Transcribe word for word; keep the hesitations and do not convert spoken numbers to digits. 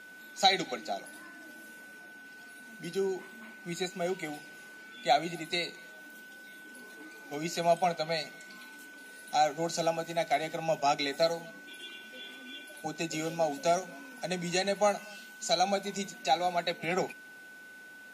Side ઉપર ચાલો. બીજું વિશેષમાં એવું કેવું કે આવી જ રીતે ભવિષ્યમાં પણ તમે આ રોડ સલામતીના કાર્યક્રમમાં ભાગ લેતા રહો, પોતે જીવનમાં ઉતારો અને બીજાને પણ સલામતીથી ચાલવા માટે પ્રેરો.